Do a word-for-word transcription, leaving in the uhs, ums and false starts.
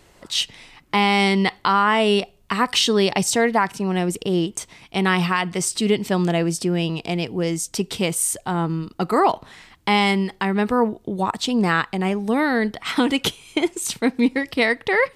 And I actually, I started acting when I was eight, and I had this student film that I was doing, and it was to kiss um, a girl. And I remember watching that, and I learned how to kiss from your character.